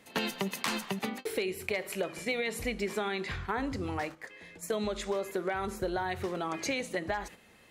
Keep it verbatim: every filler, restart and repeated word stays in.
Face gets luxuriously designed hand mic. So much wealth surrounds the life of an artist, and that's